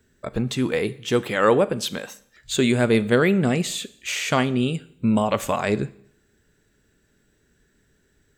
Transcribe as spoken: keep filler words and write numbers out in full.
weapon to a Jokera weaponsmith. So you have a very nice, shiny, modified